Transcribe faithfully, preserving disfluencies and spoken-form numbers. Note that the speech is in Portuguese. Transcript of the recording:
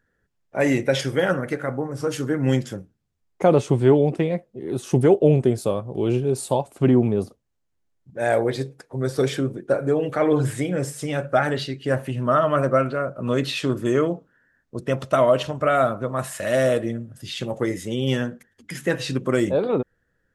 Aí, tá chovendo? Aqui acabou, começou a chover muito. Cara, choveu ontem, é- choveu ontem só. Hoje é só frio mesmo. É, hoje começou a chover, tá- deu um calorzinho assim à tarde, achei que ia firmar, mas agora já à noite choveu. O tempo tá ótimo para ver uma série, assistir uma coisinha. O que você tem assistido por É aí? verdade.